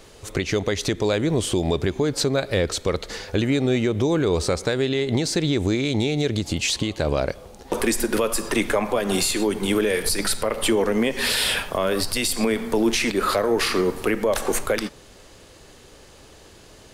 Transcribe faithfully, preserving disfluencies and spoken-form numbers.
Причем почти половину суммы приходится на экспорт. Львиную ее долю составили не сырьевые, не энергетические товары. триста двадцать три компании сегодня являются экспортерами. Здесь мы получили хорошую прибавку в количестве.